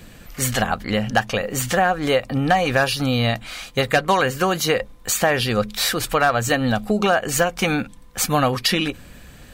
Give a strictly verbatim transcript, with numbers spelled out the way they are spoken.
Zdravlje. Dakle, zdravlje najvažnije, jer kad bolest dođe, staje život, usporava zemljina kugla, zatim smo naučili